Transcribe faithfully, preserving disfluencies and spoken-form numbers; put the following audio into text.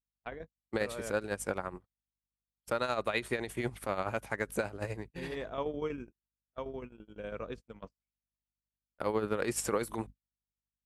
حاجة؟ ايه ماشي، رأيك؟ اسألني أسئلة عامة. بس أنا ضعيف يعني فيهم فهات حاجات سهلة يعني. ايه اول اول رئيس لمصر؟ أول رئيس رئيس جمهورية.